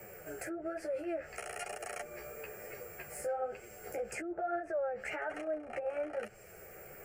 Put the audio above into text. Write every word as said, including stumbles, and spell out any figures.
two of us are here. So the two of us are a traveling band of